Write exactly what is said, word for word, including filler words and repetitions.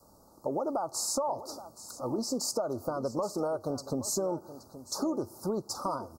But what about salt? A recent study found that most Americans consume two to three times